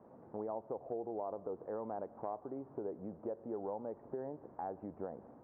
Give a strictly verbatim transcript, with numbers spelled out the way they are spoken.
And we also hold a lot of those aromatic properties so that you get the aroma experience as you drink.